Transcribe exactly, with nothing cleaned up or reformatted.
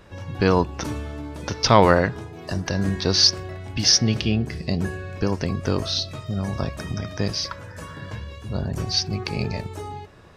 build the tower and then just be sneaking and building those, you know, like like this, like sneaking and